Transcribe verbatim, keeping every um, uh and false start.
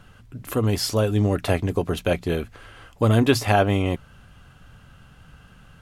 from a slightly more technical perspective, when I'm just having a